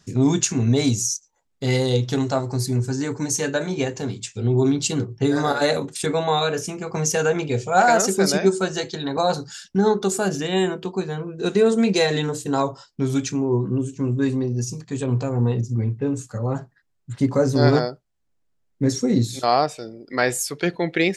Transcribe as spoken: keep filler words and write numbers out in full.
No último mês, é, que eu não tava conseguindo fazer, eu comecei a dar migué também. Tipo, eu não vou mentir, não. Teve uma, Aham. é, chegou uma hora assim que eu comecei a dar migué. Falar, ah, você Cansa, conseguiu né? fazer aquele negócio? Não, tô fazendo, tô coisando. Eu dei uns migué ali no final, nos últimos, nos últimos dois meses, assim, porque eu já não tava mais aguentando ficar lá. Fiquei quase um ano, Aham. mas foi isso. Nossa, mas super compreensível.